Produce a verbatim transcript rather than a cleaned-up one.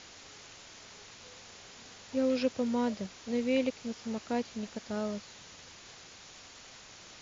Я уже помада, на велике на самокате не каталась.